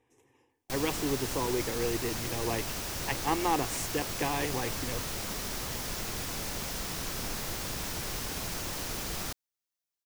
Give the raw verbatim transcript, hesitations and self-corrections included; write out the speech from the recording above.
I wrestled with this all week, I really did, you know, like, I, I'm not a step guy, like, you know,